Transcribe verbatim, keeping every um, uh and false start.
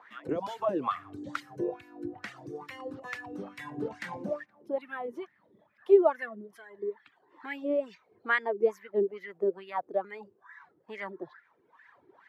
र मोबाइलमा छोरीमाले चाहिँ के गर्दै हुनुहुन्छ अहिले? म यही मानव बेचबिखन विरुद्धको यात्रामै निरन्तर